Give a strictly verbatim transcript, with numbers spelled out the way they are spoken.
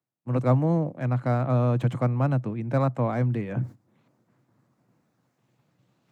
Menurut kamu enaka eee, cocokan mana tuh Intel atau AMD ya?